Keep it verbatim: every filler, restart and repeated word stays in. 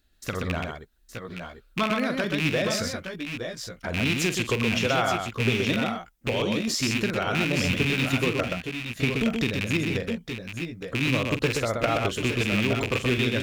straordinario, straordinario. Ma la realtà è ben diversa. All'inizio si comincerà bene, poi si entrerà nel momento di difficoltà. E tutte le aziende, prima tutte le start-up, tutte le new, proprio